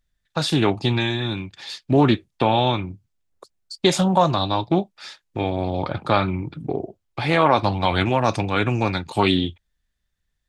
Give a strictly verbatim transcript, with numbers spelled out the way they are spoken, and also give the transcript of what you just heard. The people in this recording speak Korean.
사실 여기는 뭘 입던 크게 상관 안 하고, 뭐, 약간, 뭐, 헤어라던가 외모라던가 이런 거는 거의